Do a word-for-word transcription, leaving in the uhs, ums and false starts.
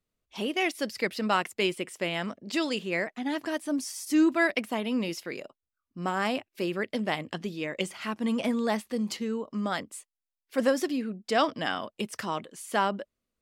Hey there, Subscription Box Basics fam. Julie here, and I've got some super exciting news for you. My favorite event of the year is happening in less than two months. For those of you who don't know, it's called Sub